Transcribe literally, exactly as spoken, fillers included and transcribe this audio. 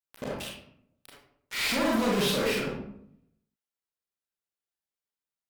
Should legislation